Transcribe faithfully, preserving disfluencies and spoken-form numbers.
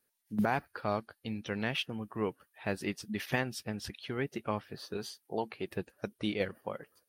Babcock International Group has its defense and security offices located at the airport.